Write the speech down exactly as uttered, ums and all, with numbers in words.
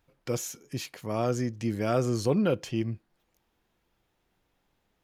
dass ich quasi diverse Sonderthemen